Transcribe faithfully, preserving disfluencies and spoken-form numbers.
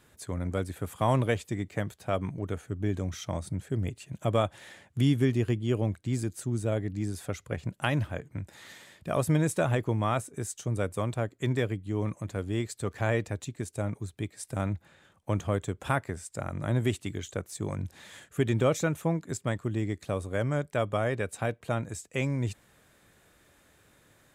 weil sie für Frauenrechte gekämpft haben oder für Bildungschancen für Mädchen. Aber wie will die Regierung diese Zusage, dieses Versprechen einhalten? Der Außenminister Heiko Maas ist schon seit Sonntag in der Region unterwegs. Türkei, Tadschikistan, Usbekistan und heute Pakistan. Eine wichtige Station. Für den Deutschlandfunk ist mein Kollege Klaus Remme dabei. Der Zeitplan ist eng. Nicht